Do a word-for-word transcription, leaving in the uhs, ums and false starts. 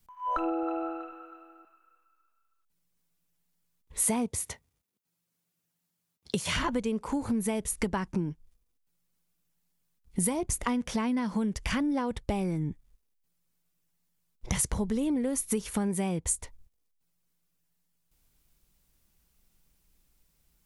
Selbst. Ich habe den Kuchen selbst gebacken. Selbst ein kleiner Hund kann laut bellen. Das Problem löst sich von selbst.